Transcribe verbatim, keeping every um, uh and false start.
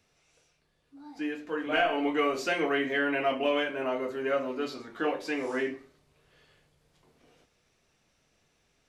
What? See, it's pretty loud. I'm going to go with a single reed here, and then I'll blow it, and then I'll go through the other one. This is acrylic single reed.